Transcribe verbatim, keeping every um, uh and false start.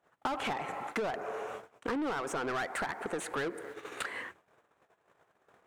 Okay, good. I knew I was on the right track with this group.